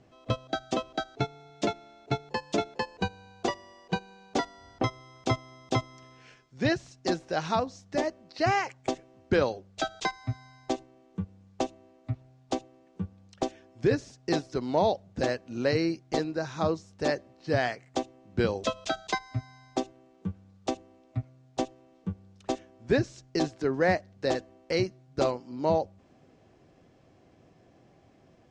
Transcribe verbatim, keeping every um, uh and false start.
This is the house that Jack built. This is the malt that lay in the house that Jack built. This is the rat that ate the malt